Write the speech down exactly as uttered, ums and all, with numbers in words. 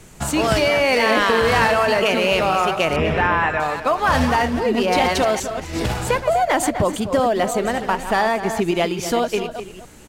Si Hola, quieren estudiar, hola si queremos, chicos. Si queremos. Claro. ¿Cómo andan? Muy bien. Muchachos, ¿se acuerdan hace poquito, la semana pasada, que se viralizó el